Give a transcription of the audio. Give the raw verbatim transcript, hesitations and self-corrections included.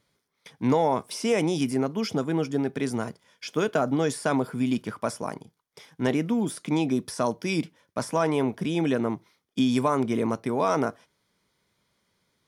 Но все они единодушно вынуждены признать, что это одно из самых великих посланий. Наряду с книгой «Псалтырь», посланием к римлянам и Евангелием от Иоанна